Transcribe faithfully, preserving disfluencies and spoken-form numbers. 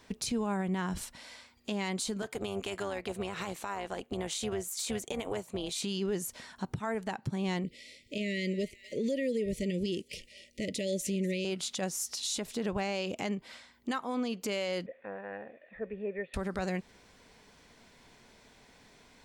two are enough. And she'd look at me and giggle or give me a high five. Like, you know, she was, she was in it with me. She was a part of that plan. And with literally within a week, that jealousy and rage just shifted away. And not only did uh, her behavior toward her brother